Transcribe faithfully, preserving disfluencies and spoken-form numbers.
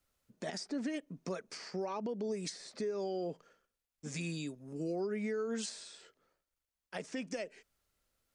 best of it, but probably still the Warriors. I think that